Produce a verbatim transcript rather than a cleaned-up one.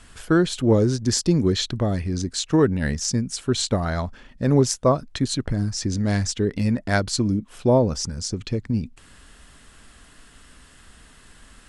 First was distinguished by his extraordinary sense for style and was thought to surpass his master in absolute flawlessness of technique.